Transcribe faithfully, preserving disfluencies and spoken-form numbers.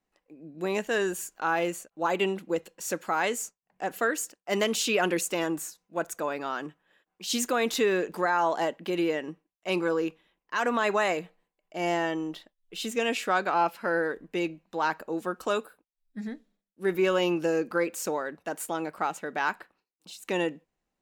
Wingatha's eyes widened with surprise at first, and then she understands what's going on. She's going to growl at Gideon angrily, "Out of my way!" And she's going to shrug off her big black overcloak, mm-hmm. revealing the great sword that's slung across her back. She's going to